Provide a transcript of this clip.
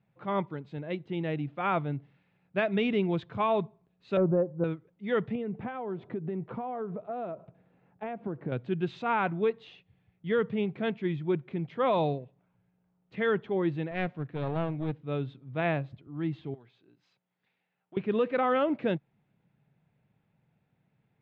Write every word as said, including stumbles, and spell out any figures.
Conference in eighteen eighty-five, and that meeting was called so that the European powers could then carve up Africa to decide which European countries would control territories in Africa along with those vast resources. We could look at our own country.